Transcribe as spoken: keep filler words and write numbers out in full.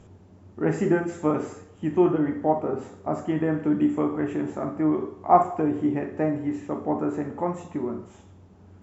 residents first, he told the reporters, asking them to defer questions until after he had thanked his supporters and constituents.